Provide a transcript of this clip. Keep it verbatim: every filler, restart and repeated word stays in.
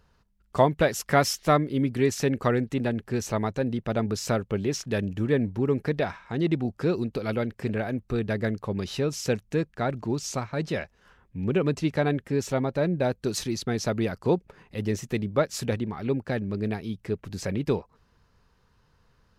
Kompleks Kastam Imigresen, Kuarantin dan Keselamatan di Padang Besar Perlis dan Durian Burung Kedah hanya dibuka untuk laluan kenderaan perdagangan komersial serta kargo sahaja. Menurut Menteri Kanan Keselamatan Datuk Seri Ismail Sabri Yaakob, agensi terlibat sudah dimaklumkan mengenai keputusan itu.